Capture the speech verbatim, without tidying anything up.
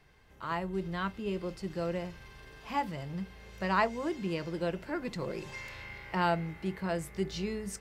I would not be able to go to heaven, but I would be able to go to purgatory, um, because the Jews